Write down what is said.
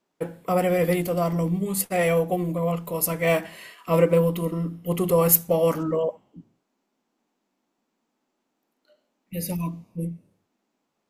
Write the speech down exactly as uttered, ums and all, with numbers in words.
Avrei preferito darlo a un museo o comunque qualcosa che avrebbe potu- potuto esporlo. Esatto.